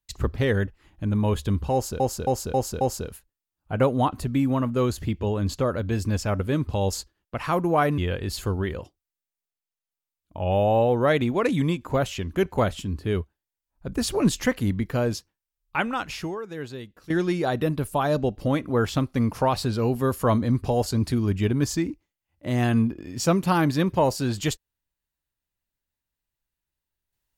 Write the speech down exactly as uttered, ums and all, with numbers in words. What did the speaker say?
prepared and the most impulsive. impulsive. I don't want to be one of those people and start a business out of impulse, but how do I know is for real? Alrighty, what a unique question. Good question, too. Uh, this one's tricky because I'm not sure there's a clearly identifiable point where something crosses over from impulse into legitimacy, and sometimes impulses just